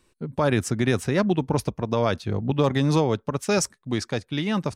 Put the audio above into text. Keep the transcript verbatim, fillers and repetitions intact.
париться, греться. Я буду просто продавать ее. Буду организовывать процесс, как бы искать клиентов